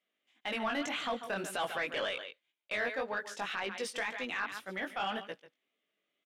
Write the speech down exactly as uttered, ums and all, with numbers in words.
And he wanted to help them self-regulate. Erica works to hide distracting apps from your phone at the